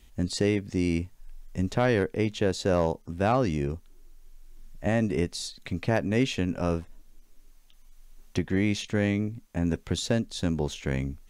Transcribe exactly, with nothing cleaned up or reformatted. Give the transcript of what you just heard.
and save the entire H S L value and its concatenation of degree string and the percent symbol string